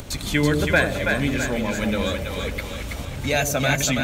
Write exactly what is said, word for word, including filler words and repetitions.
Secured the bag. Let me just roll my window up quick. Yes, I'm actually